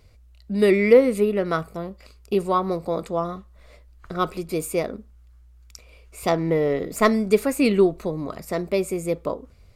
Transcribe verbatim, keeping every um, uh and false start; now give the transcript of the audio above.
me lever le matin et voir mon comptoir rempli de vaisselle. Ça me, ça me, des fois, c'est lourd pour moi. Ça me pèse les épaules.